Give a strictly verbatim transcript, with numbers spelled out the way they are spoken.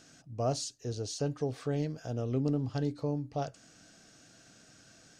Bus is a central frame and aluminum honeycomb platform.